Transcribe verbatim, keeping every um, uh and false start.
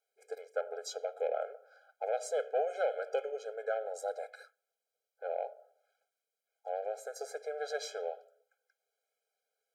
který tam byly třeba kolem. A vlastně použil metodu, že mi dal na zadek. Jo. Ale vlastně co se tím vyřešilo?